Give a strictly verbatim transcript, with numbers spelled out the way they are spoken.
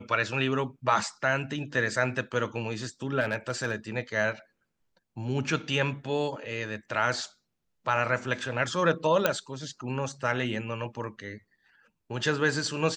parece un libro bastante interesante, pero como dices tú, la neta se le tiene que dar mucho tiempo eh, detrás para reflexionar sobre todas las cosas que uno está leyendo, ¿no? Porque muchas veces uno